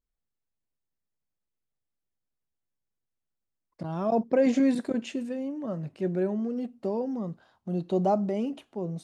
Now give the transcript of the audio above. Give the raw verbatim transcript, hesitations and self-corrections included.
Tá, o prejuízo que eu tive aí, mano. Quebrei um monitor, mano. Monitor da Bank, pô.